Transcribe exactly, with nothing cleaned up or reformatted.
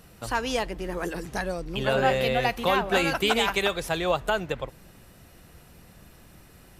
No sabía que tiraba el tarot. Nunca y lo de que no la tiraba. Coldplay y Tini creo que salió bastante. Por...